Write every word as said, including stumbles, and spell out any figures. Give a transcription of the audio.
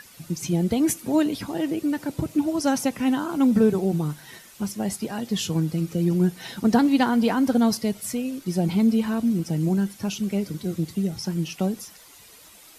Lucian, denkst wohl, ich heul wegen einer kaputten Hose, hast ja keine Ahnung, blöde Oma. Was weiß die Alte schon, denkt der Junge. Und dann wieder an die anderen aus der C, die sein Handy haben und sein Monatstaschengeld und irgendwie auch seinen Stolz.